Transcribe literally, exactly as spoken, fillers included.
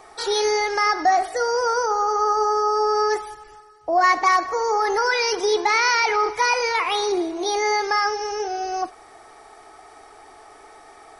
المبسوس وتكون الجبال كالعهن المنفوش